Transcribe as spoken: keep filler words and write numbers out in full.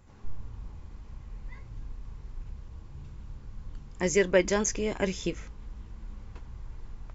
азербайджанский архив